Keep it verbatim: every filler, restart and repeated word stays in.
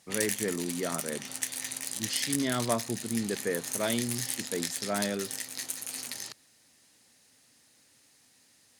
regelui Iareb. Rușinea va cuprinde pe Efraim și pe Israel